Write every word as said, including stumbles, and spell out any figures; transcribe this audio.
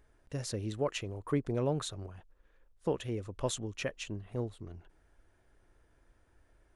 Dare say he's watching or creeping along somewhere, thought he of a possible Chechen hillsman.